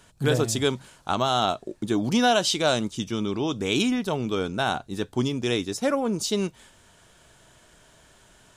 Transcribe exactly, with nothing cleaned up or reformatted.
그래서 네. 지금 아마 이제 우리나라 시간 기준으로 내일 정도였나 이제 본인들의 이제 새로운 신